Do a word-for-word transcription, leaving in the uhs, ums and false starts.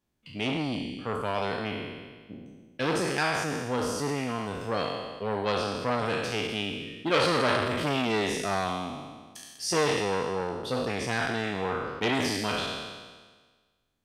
maybe her father, I mean, it looks like Alicent was sitting on the throne, or was in front of it taking, you know, sort of like if the king is um, sick, or, or something is happening, or maybe this is much